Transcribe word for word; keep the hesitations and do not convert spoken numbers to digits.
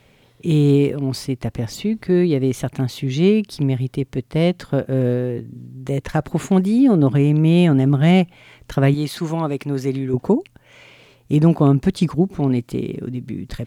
Et on s'est aperçu qu'il y avait certains sujets qui méritaient peut-être euh, d'être approfondis. On aurait aimé, on aimerait travailler souvent avec nos élus locaux. Et donc, en petit groupe, on était au début très